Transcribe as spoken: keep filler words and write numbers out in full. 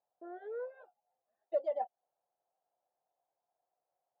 อืมเดี๋ยวเดี๋ยวเดี๋ยว